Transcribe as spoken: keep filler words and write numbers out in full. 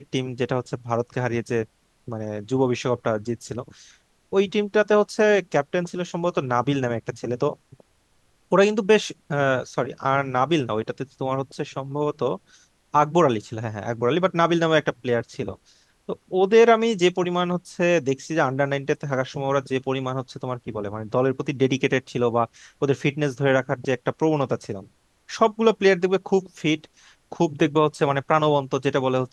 Team যেটা হচ্ছে ভারতকে হারিয়ে যে মানে যুব বিশ্বকাপটা জিতছিল, ওই টিমটাতে হচ্ছে ক্যাপ্টেন ছিল সম্ভবত নাবিল নামে একটা ছেলে। তো ওরা কিন্তু বেশ, সরি আর নাবিল না, ওইটাতে তোমার হচ্ছে সম্ভবত আকবর আলী ছিল, হ্যাঁ হ্যাঁ আকবর আলী, বাট নাবিল নামে একটা প্লেয়ার ছিল। তো ওদের আমি যে পরিমাণ হচ্ছে দেখছি যে আন্ডার নাইনটিতে থাকার সময় ওরা যে পরিমাণ হচ্ছে তোমার কি বলে মানে দলের প্রতি ডেডিকেটেড ছিল, বা ওদের ফিটনেস ধরে রাখার যে একটা প্রবণতা ছিল, সবগুলো প্লেয়ার দেখবে খুব ফিট, খুব দেখবে হচ্ছে মানে প্রাণবন্ত, যেটা বলে